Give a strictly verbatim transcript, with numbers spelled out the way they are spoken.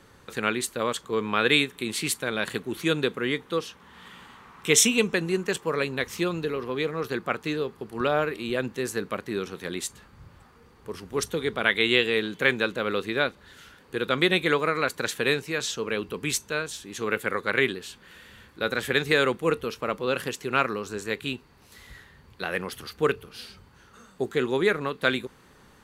Nacionalista vasco en Madrid, que insista en la ejecución de proyectos que siguen pendientes por la inacción de los gobiernos del Partido Popular y antes del Partido Socialista. Por supuesto que para que llegue el tren de alta velocidad, pero también hay que lograr las transferencias sobre autopistas y sobre ferrocarriles, la transferencia de aeropuertos para poder gestionarlos desde aquí, la de nuestros puertos, o que el Gobierno, tal y como